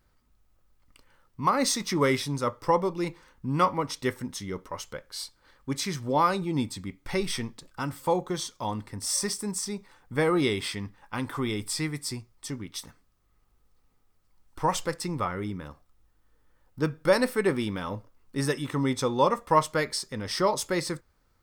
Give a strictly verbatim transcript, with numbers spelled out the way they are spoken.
My situations are probably not much different to your prospects, which is why you need to be patient and focus on consistency, variation, and creativity to reach them. Prospecting via email. The benefit of email is that you can reach a lot of prospects in a short space of time.